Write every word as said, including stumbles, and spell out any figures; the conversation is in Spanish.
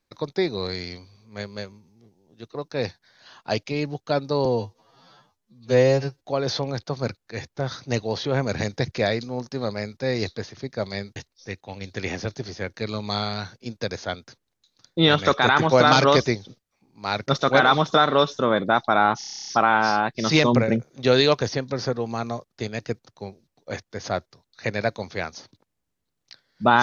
contigo y me, me, yo creo que hay que ir buscando ver cuáles son estos, estos negocios emergentes que hay últimamente y específicamente este, con inteligencia artificial, que es lo más interesante. Y nos tocará este mostrar marketing. Rostro, marketing. Nos tocará bueno, mostrar rostro, ¿verdad? Para, para que nos siempre, compren. Yo digo que siempre el ser humano tiene que, este, exacto, genera confianza. Va.